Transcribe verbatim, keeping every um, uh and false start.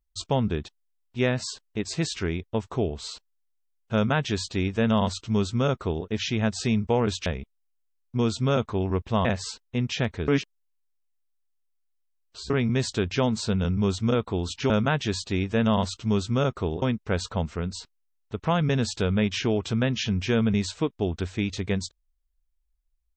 responded, "Yes, it's history, of course." Her Majesty then asked Ms Merkel if she had seen Boris J. Ms Merkel replied, "Yes, in Chequers." During Mister Johnson and Ms Merkel's joint, Her Majesty then asked Ms Merkel joint press conference. The Prime Minister made sure to mention Germany's football defeat against